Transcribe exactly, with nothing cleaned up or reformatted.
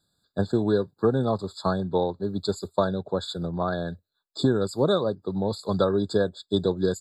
And Phil, we are running out of time, but maybe just a final question on my end. Curious, what are like the most underrated A W S